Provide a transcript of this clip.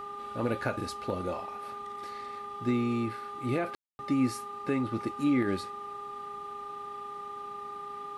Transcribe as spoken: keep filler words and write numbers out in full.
I'm going to cut this plug off. The you have to put these things with the ears